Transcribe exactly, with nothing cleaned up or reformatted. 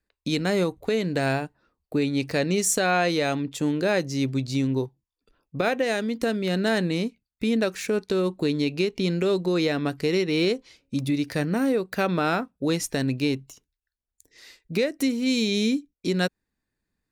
inayokwenda kwenye kanisa ya mchungaji Bujingo. Baada ya mita mia nane, pinda kushoto kwenye geti ndogo ya Makerere ijulikanayo kama Western Gate. Geti hii ina